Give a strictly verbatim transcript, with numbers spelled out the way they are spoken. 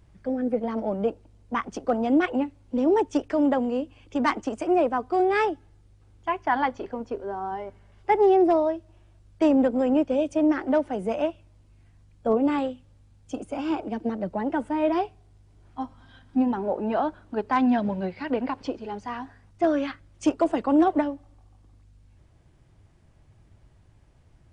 công ăn việc làm ổn định. Bạn chị còn nhấn mạnh nhá, nếu mà chị không đồng ý thì bạn chị sẽ nhảy vào cưa ngay. Chắc chắn là chị không chịu rồi. Tất nhiên rồi, tìm được người như thế trên mạng đâu phải dễ. Tối nay chị sẽ hẹn gặp mặt ở quán cà phê đấy. Ồ, nhưng mà ngộ nhỡ người ta nhờ một người khác đến gặp chị thì làm sao? Trời ạ, à, chị không phải con ngốc đâu.